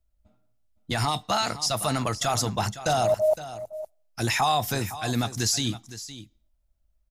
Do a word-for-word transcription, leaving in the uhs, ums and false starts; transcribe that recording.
यहाँ पर सफ़ा नंबर चार सौ बहत्तर अल हाफिज अल मक़दसी